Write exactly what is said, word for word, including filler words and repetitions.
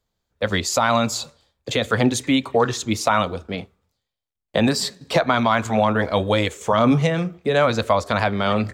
every silence, a chance for him to speak or just to be silent with me. And this kept my mind from wandering away from him, you know, as if I was kind of having my own